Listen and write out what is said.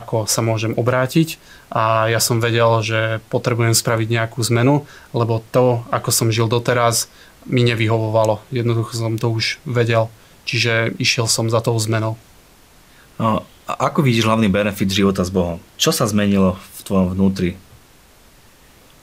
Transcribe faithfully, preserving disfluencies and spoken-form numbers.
ako sa môžem obrátiť a ja som vedel, že potrebujem spraviť nejakú zmenu, lebo to, ako som žil doteraz, mi nevyhovovalo. Jednoducho som to už vedel, čiže išiel som za tou zmenou. No, a ako vidíš hlavný benefit života s Bohom? Čo sa zmenilo v tvojom vnútri?